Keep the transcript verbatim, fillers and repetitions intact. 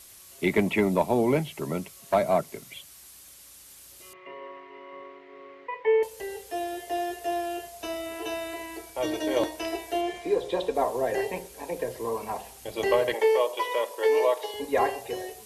He can tune the whole instrument by octaves. How's it feel? Feels just about right. I think I think that's low enough. Is it biting felt just after it plucks? Yeah, I can feel it.